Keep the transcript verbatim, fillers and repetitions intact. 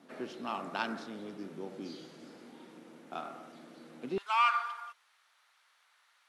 Krishna dancing with his gopis. Uh, it is not